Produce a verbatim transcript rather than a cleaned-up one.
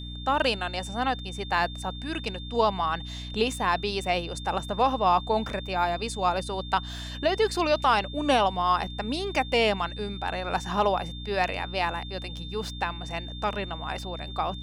tarinan, ja sä sanoitkin sitä, että sä oot pyrkinyt tuomaan lisää biiseihin just tällaista vahvaa konkretiaa ja visuaalisuutta. Löytyykö sulla jotain unelmaa, että minkä teeman ympärillä sä haluaisit pyöriä vielä jotenkin just tämmöisen tarinamaisuuden kautta?